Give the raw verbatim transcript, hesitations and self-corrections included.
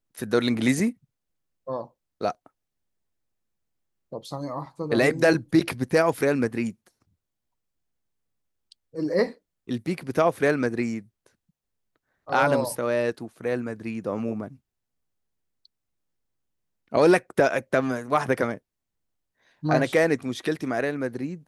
في الدوري الانجليزي؟ اه. لا. طب ثانية واحدة، اللعيب ده لعيب. البيك بتاعه في ريال مدريد. الايه؟ البيك بتاعه في ريال مدريد، اعلى اه. مستوياته في ريال مدريد عموما. اقول لك ت... ت... واحده كمان. انا ماشي. كانت مشكلتي مع ريال مدريد